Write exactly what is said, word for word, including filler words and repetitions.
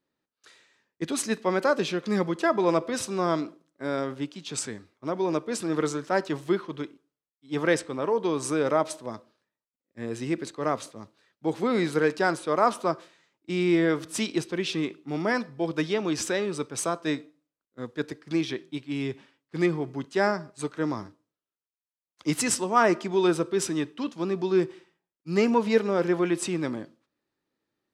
І тут слід пам'ятати, що книга «Буття» була написана в які часи? Вона була написана в результаті виходу єврейського народу з рабства, з єгипетського рабства. Бог вивів ізраїльтян з цього рабства, і в цей історичний момент Бог дає Мойсею записати п'ятикнижжя і книгу «Буття», зокрема. І ці слова, які були записані тут, вони були неймовірно революційними.